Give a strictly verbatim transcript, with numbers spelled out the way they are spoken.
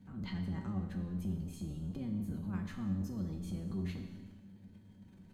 他在澳洲进行电子化创作的一些故事。